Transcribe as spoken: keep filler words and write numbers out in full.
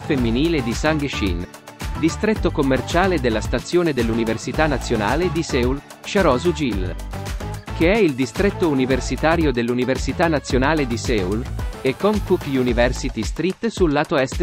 femminile di Sang-shin. Distretto commerciale della stazione dell'Università Nazionale di Seul, Charosu-gil. Che è il distretto universitario dell'Università Nazionale di Seul, e Konkuk University Street sul lato est